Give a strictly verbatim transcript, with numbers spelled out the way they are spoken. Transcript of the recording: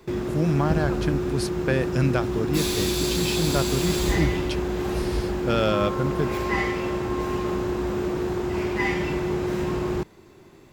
cu mare accent pus pe îndatoriri etice și îndatoriri publice. Uh, pentru că